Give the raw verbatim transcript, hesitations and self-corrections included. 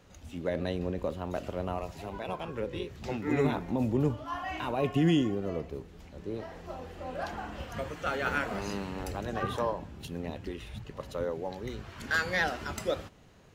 diwenehi ngene kok sampai terkenal ora disampaikan kan berarti membunuh hmm. membunuh awake dhewe ngono lho tuh. Dadi kepercayaan. Hmm, makane nek iso jenenge wis dipercaya wong kuwi angel abot.